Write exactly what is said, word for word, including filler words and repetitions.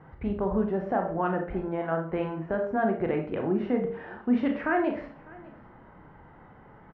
people who just have one opinion on things. That's not a good idea. We should we should try and ex-